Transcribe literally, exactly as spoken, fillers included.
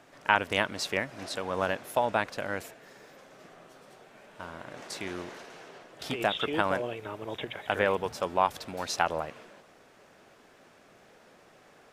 out of the atmosphere, and so we'll let it fall back to Earth uh, to keep Stage that propellant available to loft more satellite.